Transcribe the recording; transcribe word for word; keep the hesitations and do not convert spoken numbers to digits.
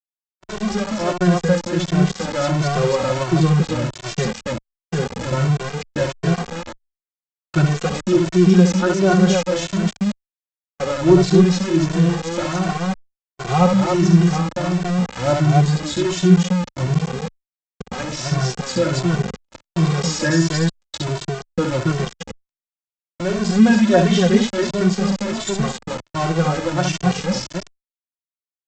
Vieles Einzelne sprechen, aber wozu ist diese da? Haben diesen Vater, haben diese Zwischen und meistens zu erzeugen und das Selbst zu verwirklichen. Das ist immer wieder wichtig, dass wir uns das bewusst machen. Gerade bei Hasch, Hasch,